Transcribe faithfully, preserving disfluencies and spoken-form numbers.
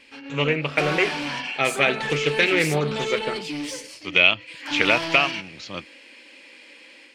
דברים בחללית, אבל תחושתנו היא מאוד חזקה. תודה. שאלת תם, זאת אומרת...